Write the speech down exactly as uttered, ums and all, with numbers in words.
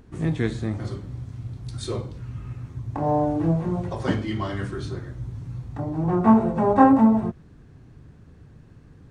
Interesting. A, so, I'll play in D minor for a second.